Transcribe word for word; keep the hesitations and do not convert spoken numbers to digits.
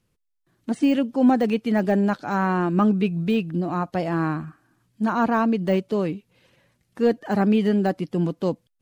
Masirog ko madagiti naganak a uh, mangbigbig no apay a uh, naaramid daytoy. Ket aramiden dati tumutop.